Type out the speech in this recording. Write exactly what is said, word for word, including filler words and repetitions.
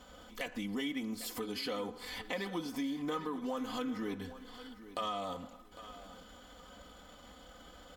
at the ratings for the show, and it was the number one hundred uh,